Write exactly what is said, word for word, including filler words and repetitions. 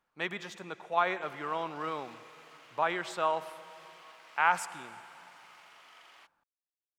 Maybe just in the quiet of your own room, by yourself, asking,